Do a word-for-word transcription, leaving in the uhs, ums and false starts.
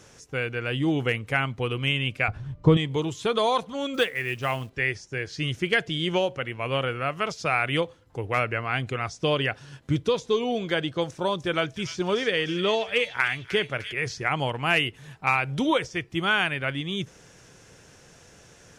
della Juve in campo domenica con il Borussia Dortmund, ed è già un test significativo per il valore dell'avversario, col quale abbiamo anche una storia piuttosto lunga di confronti ad altissimo livello, e anche perché siamo ormai a due settimane dall'inizio